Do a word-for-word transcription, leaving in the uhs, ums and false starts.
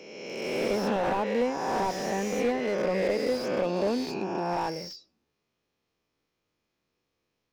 És notable l'absència de trompetes, trombons i timbales.